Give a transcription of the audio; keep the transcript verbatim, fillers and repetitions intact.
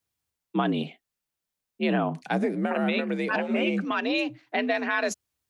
money. You know, I think remember, I remember the how only to make money and then how to